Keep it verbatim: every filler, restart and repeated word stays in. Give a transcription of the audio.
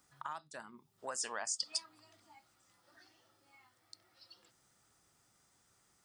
Abdam was arrested.